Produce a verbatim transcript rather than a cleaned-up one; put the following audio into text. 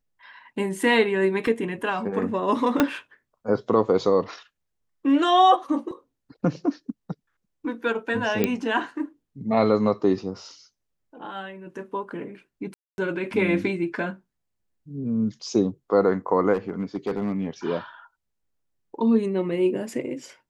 En serio, dime que tiene Sí, trabajo, por favor. es profesor. No, mi peor Sí, pesadilla. malas noticias. Ay, no te puedo creer. ¿Y profesor de qué? De Mm, física. mm, sí, pero en colegio, ni siquiera en universidad. Uy, no me digas eso.